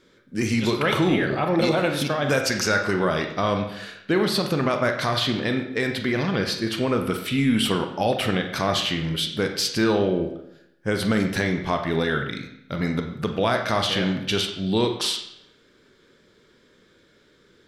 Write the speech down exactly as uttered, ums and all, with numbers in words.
He looked great cool. Hair. I don't know he, how to describe it. That's exactly right. Um, there was something about that costume, and and to be honest, it's one of the few sort of alternate costumes that still has maintained popularity. I mean, the the black costume yeah. just looks